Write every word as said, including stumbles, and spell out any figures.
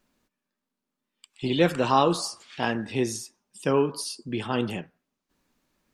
He left the house and his thoughts behind him.